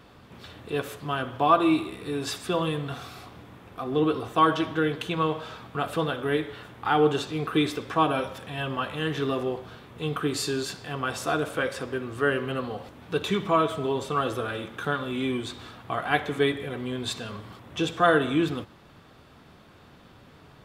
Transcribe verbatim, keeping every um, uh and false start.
If my body is feeling a little bit lethargic during chemo, we're not feeling that great, I will just increase the product and my energy level increases, and my side effects have been very minimal. The two products from Golden Sunrise that I currently use are Activate and Immune Stem. Just prior to using them,